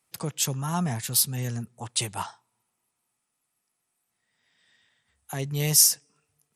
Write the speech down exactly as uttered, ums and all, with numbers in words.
Všetko, čo máme a čo sme, je len od teba. Aj dnes